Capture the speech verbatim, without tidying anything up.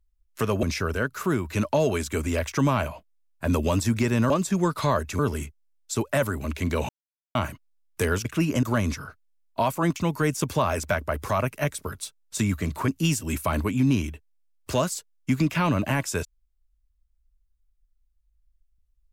For the ones sure their crew can always go the extra mile. And the ones who get in are ones who work hard too early so everyone can go home on time. There's Weekly and Grainger, offering grade supplies backed by product experts so you can quick easily find what you need. Plus, you can count on access